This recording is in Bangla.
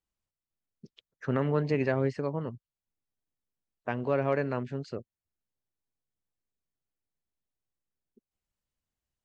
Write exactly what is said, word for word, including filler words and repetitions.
সুনামগঞ্জে কি যাওয়া হয়েছে কখনো? টাঙ্গুয়ার হাওরের নাম শুনছো?